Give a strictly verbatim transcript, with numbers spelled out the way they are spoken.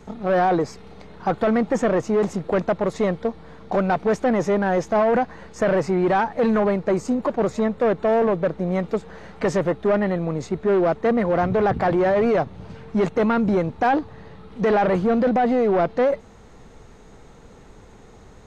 reales. Actualmente se recibe el cincuenta por ciento, con la puesta en escena de esta obra se recibirá el noventa y cinco por ciento de todos los vertimientos que se efectúan en el municipio de Iguaté, mejorando la calidad de vida. Y el tema ambiental de la región del Valle de Iguaté